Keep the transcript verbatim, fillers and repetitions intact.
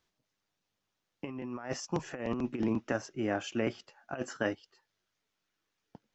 In den meisten Fällen gelingt das eher schlecht als recht.